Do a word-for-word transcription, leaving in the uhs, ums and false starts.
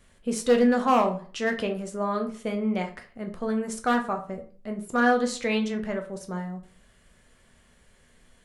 He stood in the hall, jerking his long, thin neck and pulling the scarf off it, and smiled a strange and pitiful smile.